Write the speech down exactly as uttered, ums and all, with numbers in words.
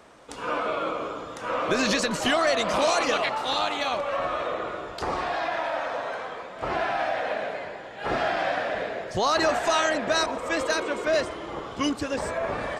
This is just infuriating Claudio. Look at Claudio. Claudio firing back with fist after fist. Boot to the...